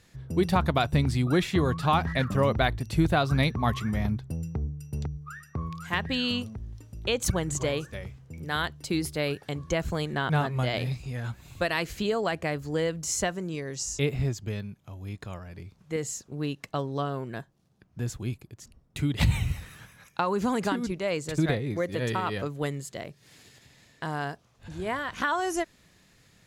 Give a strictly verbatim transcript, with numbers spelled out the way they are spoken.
We talk about things you wish you were taught and throw it back to two thousand eight marching band. Happy, it's Wednesday, Wednesday. Not Tuesday, and definitely not, not Monday. Monday. Yeah. But I feel like I've lived seven years. It has been a week already. This week alone. This week, it's two days. Oh, we've only gone two, two days. That's two right. Days. We're at the yeah, top yeah, yeah. of Wednesday. Uh, yeah. How is it?